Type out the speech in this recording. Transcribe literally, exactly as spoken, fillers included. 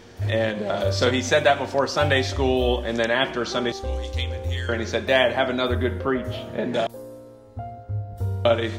And uh, so he said that before Sunday school, and then after Sunday school he came in here and he said, "Dad, have another good preach." And uh, buddy.